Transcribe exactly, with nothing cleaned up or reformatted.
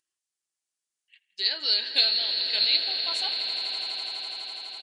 Certeza? Não, não quero nem pa passar